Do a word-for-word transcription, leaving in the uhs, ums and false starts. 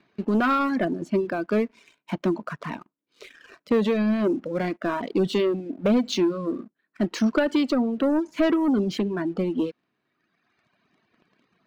구나라는 생각을 했던 것 같아요. 요즘 뭐랄까 요즘 매주 한 두 가지 정도 새로운 음식 만들기